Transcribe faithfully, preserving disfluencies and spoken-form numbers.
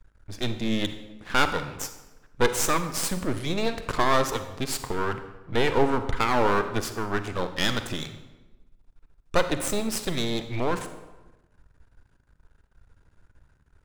indeed happens, that some supervenient cause of discord may overpower this original amity. But it seems to me more